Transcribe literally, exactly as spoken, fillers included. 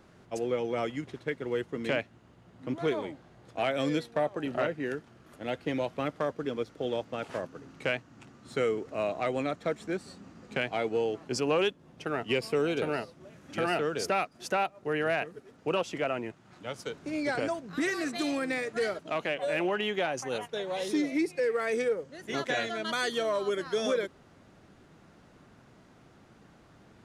I will allow you to take it away from me. Okay. Completely. No. I own this property right, right here, and I came off my property and let's pull off my property. Okay. So uh, I will not touch this. Okay. I will. Is it loaded? Turn around. Yes, sir, it Turn is. Turn around. Turn yes, around. Sir, it is. Stop. Stop where you're at. What else you got on you? That's it. He ain't got okay. no business doing that there. Okay, and where do you guys live? Stay right here. He, he stay right here. He okay. came in my yard with a gun. With a